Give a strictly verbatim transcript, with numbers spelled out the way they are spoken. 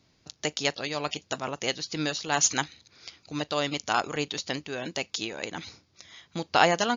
tekijät on jollakin tavalla tietysti myös läsnä, kun me toimitaan yritysten työntekijöinä. Mutta ajatellaan